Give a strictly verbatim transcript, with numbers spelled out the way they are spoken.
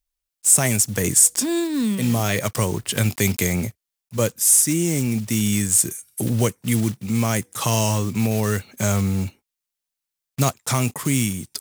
science-based mm. in my approach and thinking, but seeing these, what you would might call more, um, not concrete